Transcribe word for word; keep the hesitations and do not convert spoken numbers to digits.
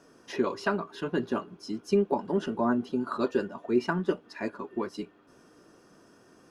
持有香港身份证及经广东省公安厅核准的回乡证才可过境。